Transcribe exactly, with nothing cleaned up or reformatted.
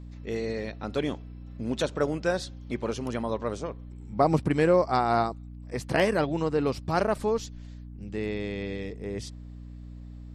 Eh, Antonio, muchas preguntas y por eso hemos llamado al profesor. Vamos primero a extraer alguno de los párrafos de... Eh,